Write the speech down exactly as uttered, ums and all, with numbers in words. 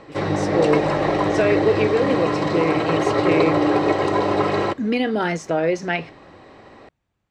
School. So what you really want to do is to minimise those, make